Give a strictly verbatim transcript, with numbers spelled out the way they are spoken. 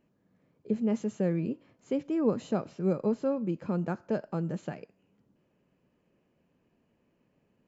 if necessary safety workshops will also be conducted on the site